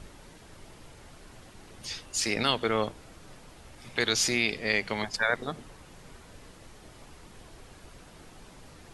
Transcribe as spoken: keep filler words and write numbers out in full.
Sí, no, pero, pero sí, eh, comencé a verlo.